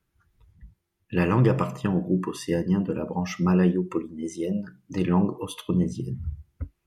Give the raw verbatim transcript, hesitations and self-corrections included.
La langue appartient au groupe océanien de la branche malayo-polynésienne des langues austronésiennes.